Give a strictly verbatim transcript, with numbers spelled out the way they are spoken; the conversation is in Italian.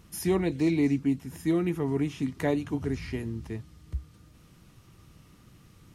L'azione delle ripetizioni favorisce il carico crescente.